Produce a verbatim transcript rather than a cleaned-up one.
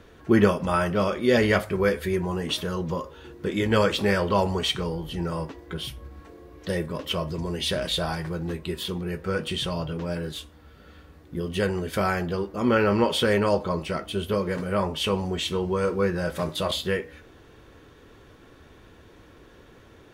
We don't mind. Oh, yeah, you have to wait for your money still, but but you know it's nailed on with Skulls, you know, because they've got to have the money set aside when they give somebody a purchase order, whereas you'll generally find, I mean, I'm not saying all contractors, don't get me wrong, some we still work with, they're fantastic.